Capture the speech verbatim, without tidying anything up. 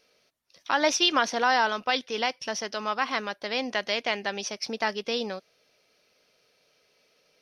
Alles viimasel ajal on balti lätlased oma vähemate vendade edendamiseks midagi teinud.